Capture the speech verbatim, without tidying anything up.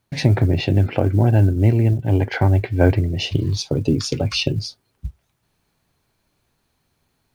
The Election Commission employed more than a million electronic voting machines for these elections.